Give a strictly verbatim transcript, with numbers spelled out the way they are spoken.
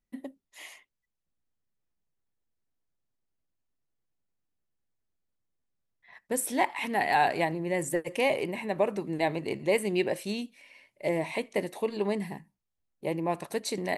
بس لا، احنا آه، يعني من الذكاء ان احنا برضو بنعمل، لازم يبقى فيه آه، حتة ندخل له منها. يعني ما اعتقدش ان